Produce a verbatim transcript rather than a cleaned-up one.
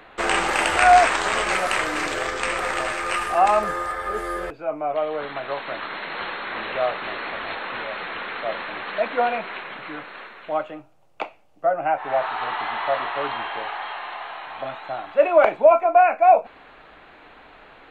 Um, this is, um, uh, by the way, my girlfriend. Thank you, honey, if you're watching. You probably don't have to watch this because you've probably heard these books a bunch of times. Anyways, welcome back. Oh!